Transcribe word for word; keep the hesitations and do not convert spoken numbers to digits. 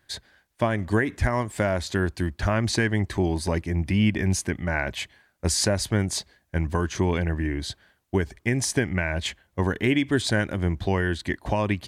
Find great talent faster through time-saving tools like Indeed Instant Match, assessments, and virtual interviews. With Instant Match, over eighty percent of employers get quality